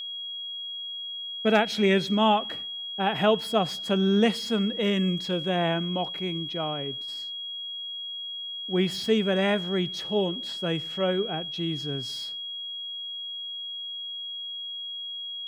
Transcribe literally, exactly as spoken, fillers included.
But actually, as Mark uh, helps us to listen in to their mocking jibes, we see that every taunt they throw at Jesus